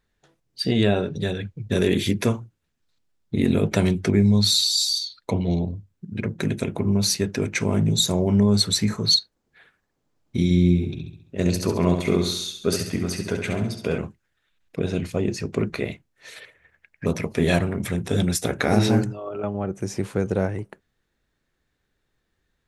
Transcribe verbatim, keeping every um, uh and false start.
Sí, ya, ya de, ya de viejito. Y luego también tuvimos como, creo que le calculo unos siete, ocho años a uno de sus hijos. Y él estuvo con otros, pues sí, digo siete, ocho años, pero pues él falleció porque lo atropellaron enfrente de nuestra casa. Uy, no, la muerte sí fue trágica.